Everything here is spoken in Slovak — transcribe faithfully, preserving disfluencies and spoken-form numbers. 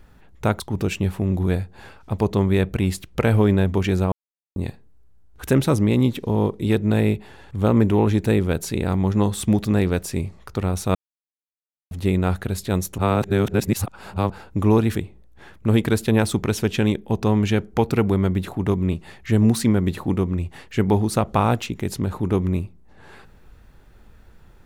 Tak skutočne funguje a potom vie prísť prehojné Božie zaopatrenie. Chcem sa zmieniť o jednej veľmi dôležitej veci a možno smutnej veci, ktorá sa v dejinách kresťanstva a glorify. Mnohí kresťania sú presvedčení o tom, že potrebujeme byť chudobní, že musíme byť chudobní, že Bohu sa páči, keď sme chudobní.